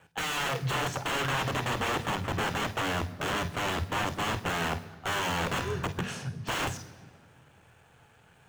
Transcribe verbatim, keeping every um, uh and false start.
Uh, just, I don't know how to get my boyfriend for my birthday. Uh, just,